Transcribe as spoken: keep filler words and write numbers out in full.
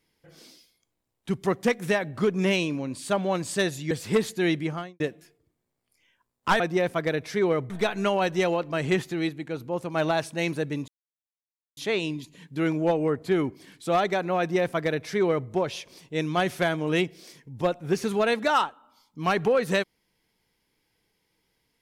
to protect that good name when someone says there's history behind it. I have no idea if I got a tree or I've got no idea what my history is because both of my last names have been changed during World War Two. So I got no idea if I got a tree or a bush in my family, but this is what I've got. My boys have